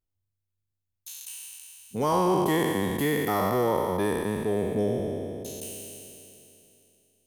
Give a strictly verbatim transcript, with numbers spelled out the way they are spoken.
Nwa nwoke nke abụọ dị mkpụmkpụ.